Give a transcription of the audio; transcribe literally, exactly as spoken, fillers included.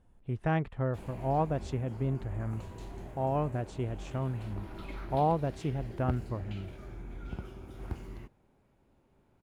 He thanked her for all that she had been to him, all that she had shown him, all that she had done for him.